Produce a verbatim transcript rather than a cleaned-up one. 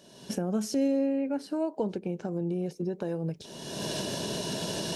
私が小学校の時に多分 ディーエス 出たような気